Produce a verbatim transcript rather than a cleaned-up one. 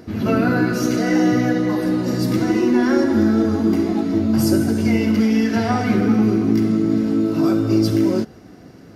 First step off this plane I know, I suffocate without you. Heartbeats for